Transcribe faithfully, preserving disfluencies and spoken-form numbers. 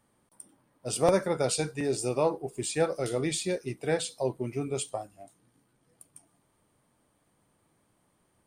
Es va decretar set dies de dol oficial a Galícia i tres al conjunt d'Espanya.